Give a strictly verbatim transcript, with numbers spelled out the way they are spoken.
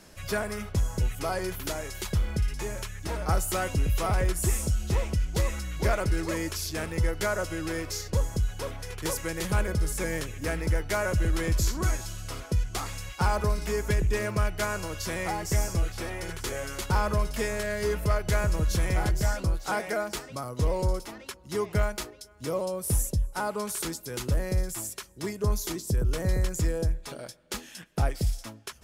journey of life, life. I sacrifice. Gotta be rich, yeah nigga, gotta be rich. He's spending one hundred percent, yeah nigga, gotta be rich. I don't give a damn, I got no change. I got no change, yeah. I don't care if I got no change. I got, no change. I got my road, you got yours. I don't switch the lanes, we don't switch the lanes, yeah. Ice.